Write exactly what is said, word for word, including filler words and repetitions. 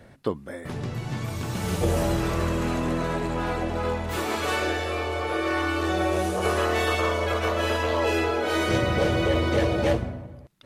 Molto bene.